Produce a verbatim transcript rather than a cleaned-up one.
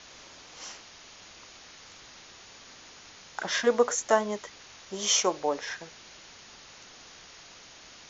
ошибок станет еще больше.